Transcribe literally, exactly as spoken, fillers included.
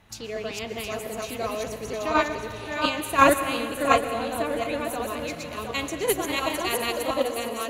cheater brand, and I asked them two dollars for the jar, and sour cream, because I love sour cream so much, and to this one I have to add a little bit of vanilla